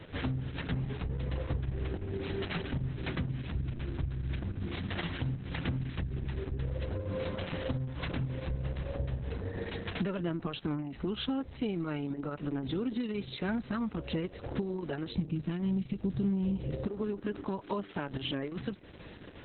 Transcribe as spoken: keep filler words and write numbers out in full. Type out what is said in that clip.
Dobar dan poštovani slušalci, moje ime Gordana Đurđević, a na samom početku današnjeg izdanja emisije Kulturni krugovi ukratko o sadržaju.